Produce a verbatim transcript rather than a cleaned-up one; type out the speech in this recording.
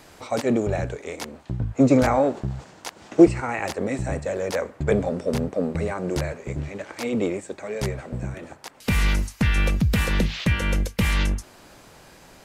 เขาจะดูแลตัวเองจริงๆแล้วผู้ชายอาจจะไม่ใส่ใจเลยแต่เป็นผมผมผมพยายามดูแลตัวเองให้ให้ดีที่สุดเท่าที่เราจะทำได้นะ